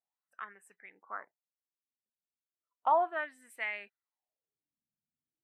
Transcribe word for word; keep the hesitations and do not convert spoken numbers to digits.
on the Supreme Court. All of that is to say,